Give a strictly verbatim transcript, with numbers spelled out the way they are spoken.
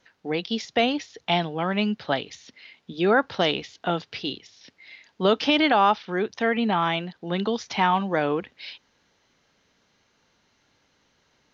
Reiki Space and Learning Place, your place of peace. Located off Route thirty-nine, Linglestown Road,